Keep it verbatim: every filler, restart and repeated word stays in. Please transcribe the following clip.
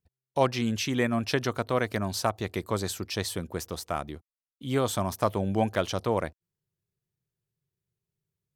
Oggi in Cile non c'è giocatore che non sappia che cosa è successo in questo stadio. Io sono stato un buon calciatore.